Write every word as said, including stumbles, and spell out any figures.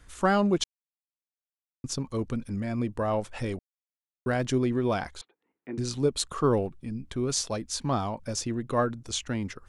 frown which some open and manly brow of Hay gradually relaxed, and his lips curled into a slight smile as he regarded the stranger.